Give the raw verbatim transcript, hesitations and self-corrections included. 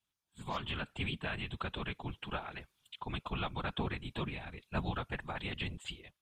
Svolge l'attività di educatore culturale, come collaboratore editoriale lavora per varie agenzie.